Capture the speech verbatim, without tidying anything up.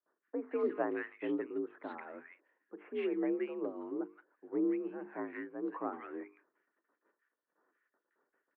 They soon vanished in the blue sky, but she remained alone, wringing her hands and crying.